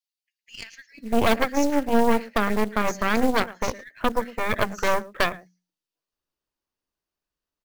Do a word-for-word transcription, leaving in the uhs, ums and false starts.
The Evergreen Review was founded by Barney Wexler, publisher of Grove Press.